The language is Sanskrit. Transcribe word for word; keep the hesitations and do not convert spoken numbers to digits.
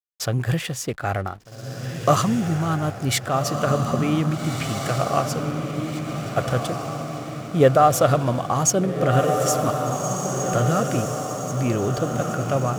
सङ्घर्षस्य कारणात् अहं विमानात् निष्कासितः भवेयमिति भीतः आसम्, अथ च यदा सः मम आसनं प्रहरति स्म तदापि विरोधं न कृतवान्।